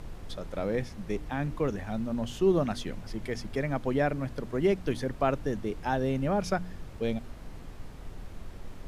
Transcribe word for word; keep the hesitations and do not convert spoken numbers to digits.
a través de Anchor dejándonos su donación. Así que si quieren apoyar nuestro proyecto y ser parte de A D N Barça, pueden